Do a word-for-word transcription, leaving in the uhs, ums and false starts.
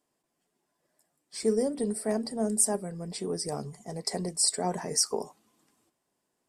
She lived in Frampton-on-Severn when she was young, and attended Stroud High School.